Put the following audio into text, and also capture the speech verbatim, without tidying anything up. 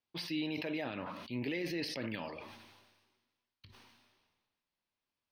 Corsi in italiano, inglese e spagnolo.